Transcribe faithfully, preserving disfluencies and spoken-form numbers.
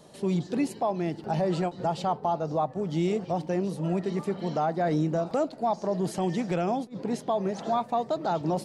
E principalmente a região da Chapada do Apodi, nós temos muita dificuldade ainda, tanto com a produção de grãos e principalmente com a falta d'água. Nós